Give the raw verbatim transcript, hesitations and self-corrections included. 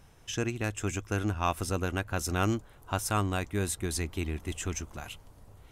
Başarıyla çocukların hafızalarına kazınan Hasan'la göz göze gelirdi çocuklar.